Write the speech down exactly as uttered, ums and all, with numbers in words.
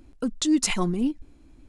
Oh, do tell me.